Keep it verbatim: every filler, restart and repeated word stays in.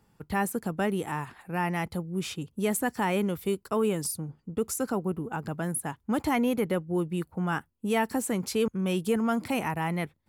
ta suka bari a rana ta bushe, ya saka ya nufi ƙauyensu, duk suka gudu a gabansa. Mutane da dabbobi kuma ya kasance mai girman kai a ranar.